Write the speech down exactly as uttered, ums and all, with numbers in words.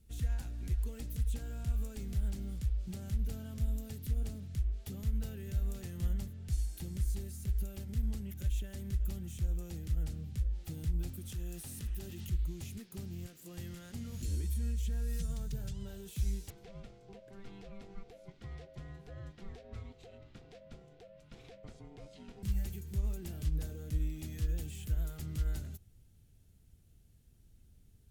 شب میکنی تو چرا هوای منو، من دارم هوای تو رو، تو هم داری هوای منو. تو مثل ستاره میمونی قشنگ میکنی شبای منو. بهم بگو چه حسی داری که گوش میکنی حرفای منو. نمیتونی شبیه آدم باشی، اگه بالم دراری عشقم من